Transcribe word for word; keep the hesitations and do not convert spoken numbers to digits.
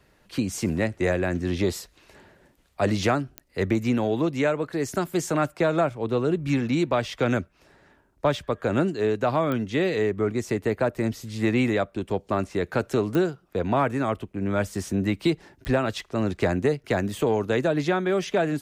iki isimle değerlendireceğiz. Alican Ebedinoğlu, Diyarbakır Esnaf ve Sanatkarlar Odaları Birliği Başkanı. Başbakanın daha önce bölge S T K temsilcileriyle yaptığı toplantıya katıldı ve Mardin Artuklu Üniversitesi'ndeki plan açıklanırken de kendisi oradaydı. Alican Bey, hoş geldiniz.